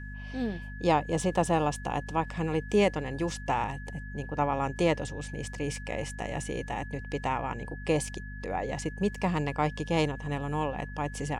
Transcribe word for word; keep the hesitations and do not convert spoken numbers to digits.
Mm. Ja, ja sitä sellaista, että vaikka hän oli tietoinen just tämä, että, että niin kuin tavallaan tietoisuus niistä riskeistä ja siitä, että nyt pitää vaan niin kuin keskittyä. Ja sitten mitkähän ne kaikki keinot hänellä on olleet, paitsi se